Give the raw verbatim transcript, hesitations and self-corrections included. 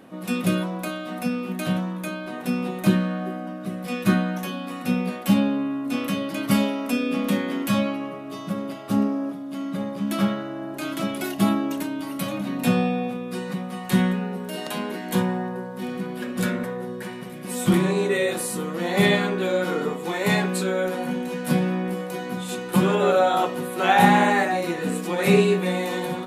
Sweetest surrender of winter, she put up a flag, it's waving.